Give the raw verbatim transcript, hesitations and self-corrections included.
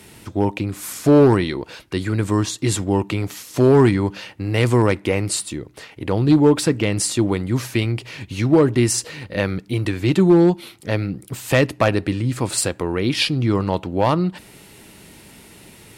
working for you. The universe is working for you, never against you. It only works against you when you think you are this um, individual um, fed by the belief of separation. You're not one.